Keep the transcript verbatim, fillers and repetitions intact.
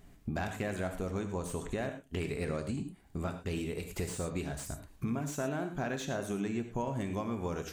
برخی از رفتارهای پاسخگر غیر ارادی و غیر اکتسابی هستند. مثلا پرش عضله پا هنگام وارد